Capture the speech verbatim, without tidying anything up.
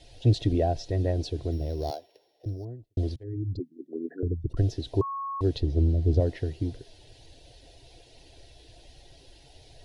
questions to be asked and answered when they arrived, and Warrington was very indignant when he heard of the prince's favoritism of his archer Hubert.